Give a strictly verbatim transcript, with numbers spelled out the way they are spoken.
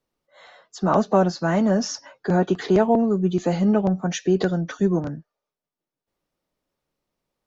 Zum Ausbau des Weines gehört die Klärung sowie die Verhinderung von späteren Trübungen.